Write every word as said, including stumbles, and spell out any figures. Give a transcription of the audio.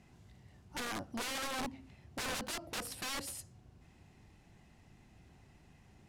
Uh, learning, when the book was first